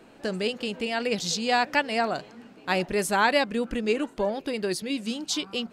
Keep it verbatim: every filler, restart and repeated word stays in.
Também quem tem alergia à canela. A empresária abriu o primeiro ponto em dois mil e vinte em